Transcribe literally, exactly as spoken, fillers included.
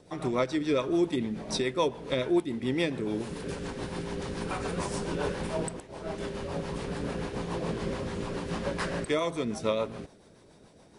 这张图还记不记得屋顶结构？呃，屋顶平面图。标准层。